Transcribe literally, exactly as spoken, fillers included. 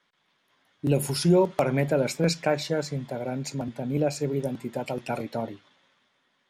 La fusió permet a les tres caixes integrants mantenir la seva identitat al territori.